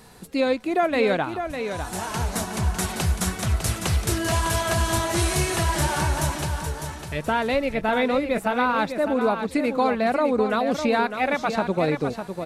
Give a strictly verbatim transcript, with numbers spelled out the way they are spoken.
Guztioi kirol lehiora. Eta lehenik eta behin hori bezala asteburuak utziriko lerroburu nagusiak errepasatuko ditu.